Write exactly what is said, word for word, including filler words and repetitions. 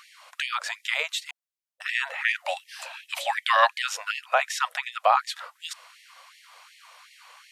dogs engaged in and handle. The floor dog doesn't like something in the box.